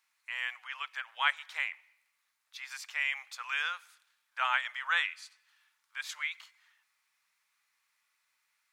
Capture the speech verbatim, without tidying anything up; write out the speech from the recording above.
and we looked at why he came. Jesus came to live, die, and be raised. This week,